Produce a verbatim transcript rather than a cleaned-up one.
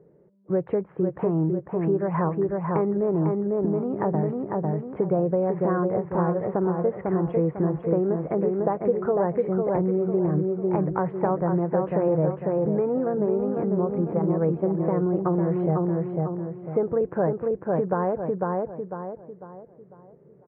Richard C. Payne, Peter Helk, and many, and many, many others. others. Today they are found as part of some of this country's most famous and respected collections and museums, and are seldom ever traded, many remaining in multi-generation family ownership. Simply put, to buy it, to buy it, to buy it, to buy it, to buy it.